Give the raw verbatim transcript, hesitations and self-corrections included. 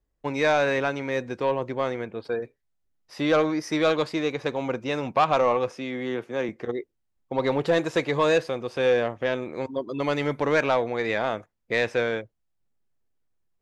comunidad del anime, de todos los tipos de anime, entonces sí vi algo, sí vi algo así de que se convertía en un pájaro o algo así vi al final y creo que como que mucha gente se quejó de eso, entonces al final no, no me animé por verla, como que dije, ah, que ese...